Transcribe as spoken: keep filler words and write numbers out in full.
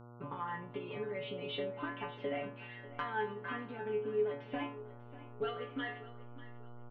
on the Immigration Nation podcast today. Um, Connie, do you have anything you'd like to say? Well, it's my